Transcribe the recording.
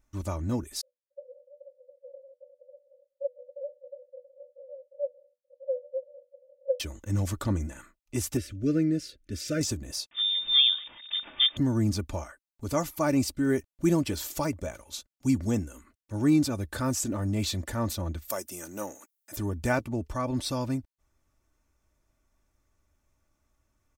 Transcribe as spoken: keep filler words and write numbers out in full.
without notice. In overcoming them. It's this willingness, decisiveness, Marines apart. With our fighting spirit, we don't just fight battles, we win them. Marines are the constant our nation counts on to fight the unknown. And through adaptable problem solving,